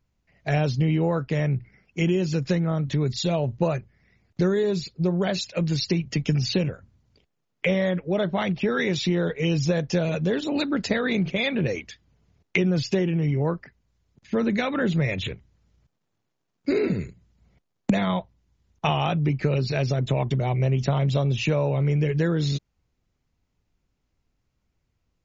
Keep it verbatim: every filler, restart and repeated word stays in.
as New York, and it is a thing unto itself, but there is the rest of the state to consider. And what I find curious here is that uh, there's a libertarian candidate in the state of New York for the governor's mansion. Hmm. Now, odd, because as I've talked about many times on the show, I mean, there there is